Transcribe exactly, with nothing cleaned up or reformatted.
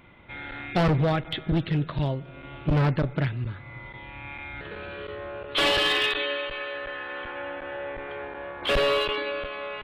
or what we can call Nada Brahma.